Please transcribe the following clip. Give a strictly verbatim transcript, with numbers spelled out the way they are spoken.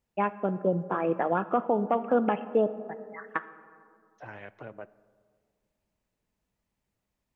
ยากจนเกินไปแต่ว่าก็คงต้องเพิ่มบัดเจ็ตแบบนี้ค่ะใช่ครับเพิ่มบัด